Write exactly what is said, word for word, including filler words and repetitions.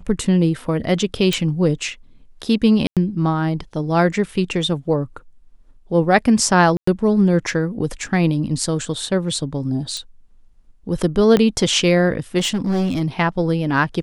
opportunity for an education which, keeping in mind the larger features of work, will reconcile liberal nurture with training in social serviceableness, with ability to share efficiently and happily in occupations